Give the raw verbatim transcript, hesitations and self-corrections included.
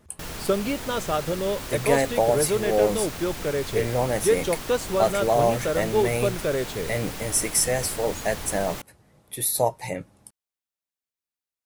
સંગીતના સાધનો એકોસ્ટિક રેઝોનેટરનો ઉપયોગ કરે છે જે ચોક્કસ સ્વરના ધ્વનિ તરંગો ઉત્પન્ન કરે છે. An unsuccessful attempt to stop him.